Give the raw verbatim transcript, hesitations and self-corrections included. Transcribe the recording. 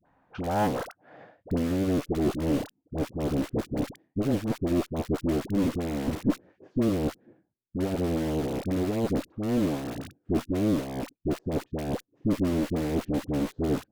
Wow. And really for the me, that's more than fifty. You don't have to reach off with your in-ground sooner rather than later. And the relevant timeline for doing that is such that C P U generation can sort of